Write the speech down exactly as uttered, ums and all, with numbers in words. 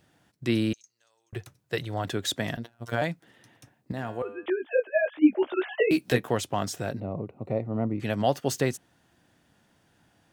the node that you want to expand, okay? Now, what does it do? It says S equals to the state that corresponds to that node, okay? Remember, you can have multiple states